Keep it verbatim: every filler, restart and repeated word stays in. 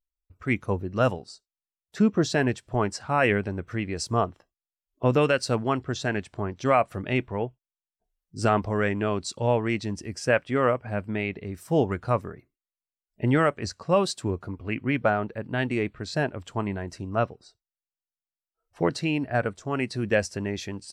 pre-COVID levels, two percentage points higher than the previous month. Although that's a one percentage point drop from April, Zamporet notes all regions except Europe have made a full recovery, and Europe is close to a complete rebound at ninety-eight percent of twenty nineteen levels. fourteen out of twenty-two destinations